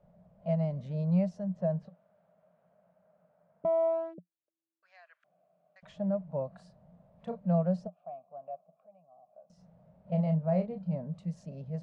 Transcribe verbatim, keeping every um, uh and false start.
An ingenious and sensible. We had a collection of books, took notice of Franklin at the printing office, and invited him to see his